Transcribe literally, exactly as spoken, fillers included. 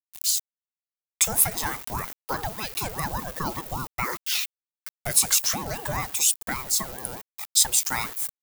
To Fazan on the weekend that we call the Batch. It's extremely glad to spread some, some strength